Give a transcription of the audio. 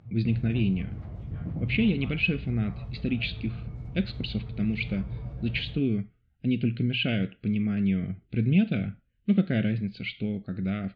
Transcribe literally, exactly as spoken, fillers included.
возникновению. Вообще, я небольшой фанат исторических экскурсов, потому что зачастую они только мешают пониманию предмета. Ну, какая разница, что, когда,